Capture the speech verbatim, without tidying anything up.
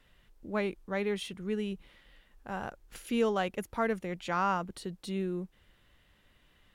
White writers should really uh, feel like it's part of their job to do